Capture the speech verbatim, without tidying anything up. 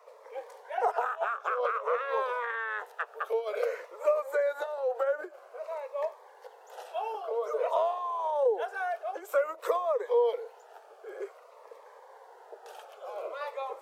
Record it. Don't say it's on, baby. That's how it go. Oh! Oh! That's how it go. He said record it. Record it. Oh, my God.